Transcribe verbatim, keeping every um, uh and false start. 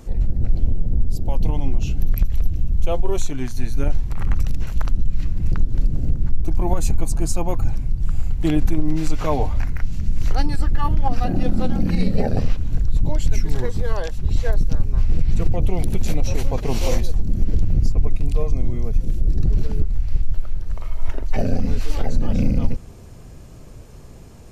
С патроном наш. Тебя бросили здесь, да? Ты правосековская собака? Или ты не за кого? Она не за кого, она нет за людей. Скучно, без хозяев, несчастная она. У тебя патрон, кто тебе нашел патрон повесил? Собаки не должны воевать.